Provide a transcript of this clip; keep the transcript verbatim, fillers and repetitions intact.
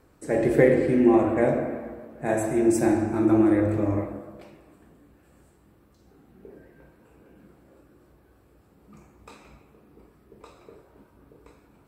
certified him or her as him son அந்த மாதிரி இடத்துல வரும்.